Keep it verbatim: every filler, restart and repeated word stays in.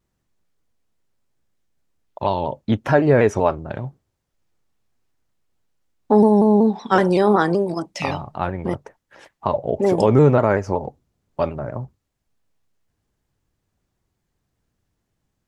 어, 이탈리아에서 왔나요? 어, 아니요, 아닌 것 같아요. 아, 아닌 네, 것 같아요. 아, 혹시 네네. 어느 나라에서 왔나요?